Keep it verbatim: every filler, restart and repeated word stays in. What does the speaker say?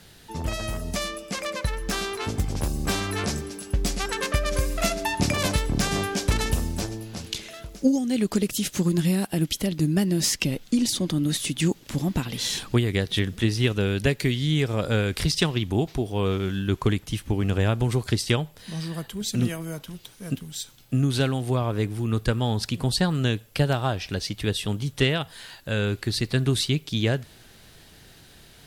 Où en est le collectif pour une réa à l'hôpital de Manosque ? Ils sont dans nos studios pour en parler. Oui Agathe, j'ai le plaisir de, d'accueillir euh, Christian Ribaud pour euh, le collectif pour une réa. Bonjour Christian. Bonjour à tous et meilleurs vœux à toutes et à tous. Nous allons voir avec vous notamment en ce qui concerne Cadarache, la situation d'Iter, euh, que c'est un dossier qui a